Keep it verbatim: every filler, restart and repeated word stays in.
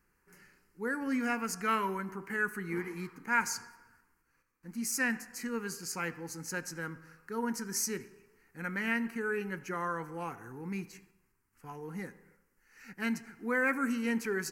Where will you have us go and prepare for you to eat the Passover? And he sent two of his disciples and said to them, Go into the city, and a man carrying a jar of water will meet you. Follow him. And wherever he enters,